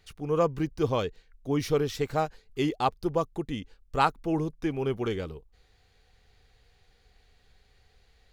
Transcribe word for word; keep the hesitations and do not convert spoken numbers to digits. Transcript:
পুনরাবৃত্ত হয়, কৈশোরে শেখা এই আপ্তবাক্যটি প্রাক্ প্রৌঢ়ত্বে মনে পড়ে গেল